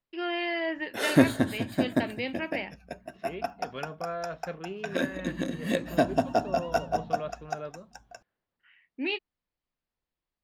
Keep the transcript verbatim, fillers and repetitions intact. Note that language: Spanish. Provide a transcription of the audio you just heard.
de, de- del rap, de hecho él también rapea. ¿Sí? ¿Es bueno para hacer rimas y hacer como beatbox o, o solo hace una de las dos? Mira,